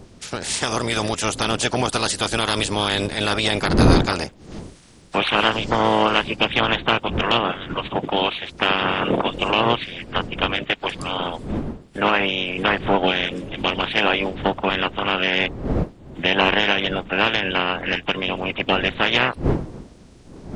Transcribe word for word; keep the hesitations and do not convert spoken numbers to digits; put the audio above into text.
Se ha dormido mucho esta noche. ¿Cómo está la situación ahora mismo en, en la vía encartada, alcalde? Pues ahora mismo la situación está controlada. Los focos están controlados y prácticamente pues no no hay no hay fuego en, en Balmaseda. Hay un foco en la zona de, de la Herrera y en Los Pedales, en, la, en el término municipal de Zaya.